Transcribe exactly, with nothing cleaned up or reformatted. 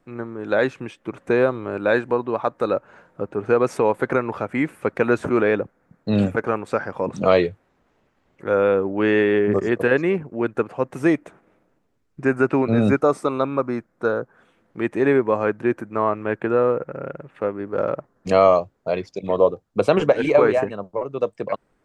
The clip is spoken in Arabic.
ان العيش مش تورتيه، م- العيش برضو حتى لا تورتيه، بس هو فكره انه خفيف فالكالوريز فيه قليله، مش امم. الفكره انه صحي خالص. ايوه. آه وايه بالظبط. تاني، وانت بتحط زيت، زيت زيتون. امم. الزيت اصلا لما بيت بيتقلي بيبقى هايدريتد نوعا ما كده، آه، فبيبقى اه، عرفت الموضوع ده، بس انا مش بقليه قوي كويس يعني. يعني، انا برضه ده بتبقى